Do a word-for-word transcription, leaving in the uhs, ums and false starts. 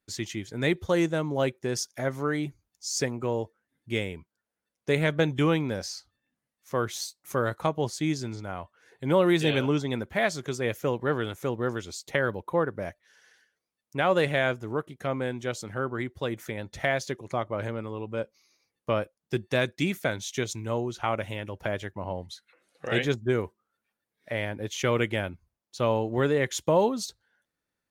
Chiefs, and they play them like this every single game. They have been doing this for for a couple seasons now, and the only reason yeah. they've been losing in the past is because they have Phillip Rivers, and Phillip Rivers is a terrible quarterback. Now they have the rookie come in, Justin Herbert. He played fantastic. We'll talk about him in a little bit, but the that defense just knows how to handle Patrick Mahomes. Right. They just do, and it showed again. So were they exposed?